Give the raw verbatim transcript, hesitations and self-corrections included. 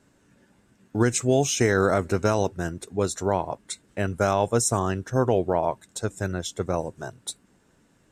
Ritual's share of development was dropped, and Valve assigned Turtle Rock to finish development.